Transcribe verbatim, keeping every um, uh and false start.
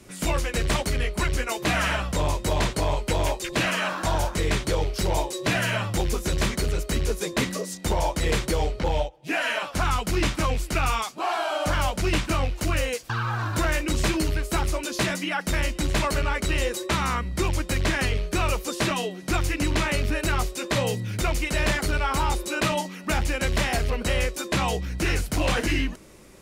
Swerving and talking and gripping on pound. Bump, bump, bump, bump. Yeah. All in your trunk. Yeah. Whoopers and tweakers and speakers and kickers. Crawl in your ball. Yeah. How we don't stop. Whoa. How we don't quit. Ah. Brand new shoes and socks on the Chevy. I came through swerving like this. I'm good with the game. Gutter for show. Ducking you lanes and obstacles. Don't get that ass in a hospital. Wrapped in a cast from head to toe. This boy, he